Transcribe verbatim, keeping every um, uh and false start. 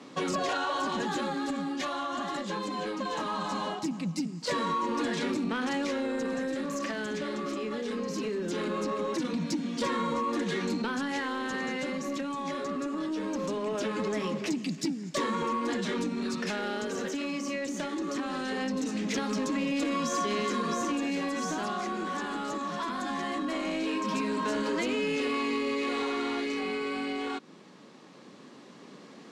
My words confuse you. My eyes don't move or blink. 'Cause it's easier sometimes not to be sincere. Somehow I make you believe.